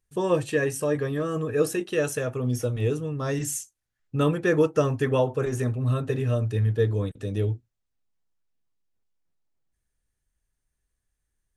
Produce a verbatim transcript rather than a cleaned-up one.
forte, aí só ir ganhando. Eu sei que essa é a promissa mesmo, mas não me pegou tanto, igual, por exemplo, um Hunter x Hunter me pegou, entendeu?